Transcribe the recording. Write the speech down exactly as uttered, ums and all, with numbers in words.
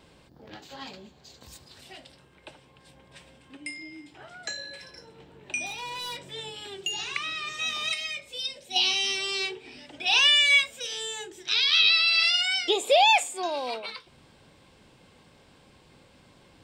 That's why. Dancing, dancing, dancing. ¿Qué es eso?